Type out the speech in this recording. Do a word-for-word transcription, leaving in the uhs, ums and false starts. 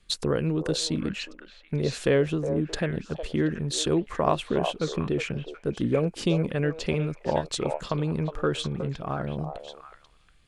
was threatened with a siege, and the affairs of the lieutenant appeared in so prosperous a condition that the young king entertained the thoughts of coming in person into Ireland.